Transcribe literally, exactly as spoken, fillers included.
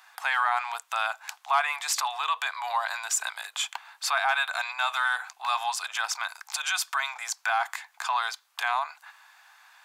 play around with the lighting just a little bit more in this image. So I added another levels adjustment to just bring these back colors down.